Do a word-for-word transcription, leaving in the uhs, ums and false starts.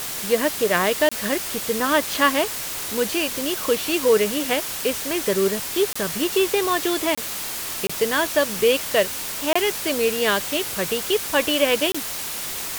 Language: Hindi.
यह किराए का घर कितना अच्छा है! मुझे इतनी खुशी हो रही है, इसमें ज़रूरत की सभी चीज़ें मौजूद हैं। इतना सब देखकर हैरत से मेरी आँखें फटी की फटी रह गईं।